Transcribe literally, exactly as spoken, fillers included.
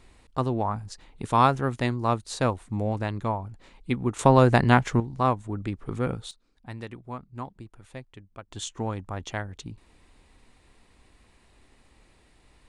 Otherwise, if either of them loved self more than God, it would follow that natural love would be perverse, and that it would not be perfected but destroyed by charity.